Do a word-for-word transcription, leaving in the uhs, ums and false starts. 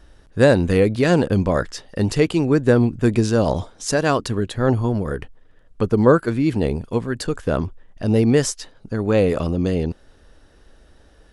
Then they again embarked, and taking with them the gazelle, set out to return homeward. But the murk of evening overtook them, and they missed their way on the main.